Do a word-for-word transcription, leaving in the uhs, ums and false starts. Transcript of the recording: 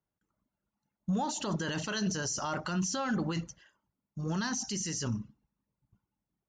Most of the references are concerned with monasticism.